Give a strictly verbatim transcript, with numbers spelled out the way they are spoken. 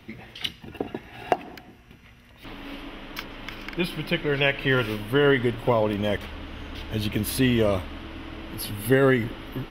This particular neck here is a very good quality neck. As you can see, uh, it's very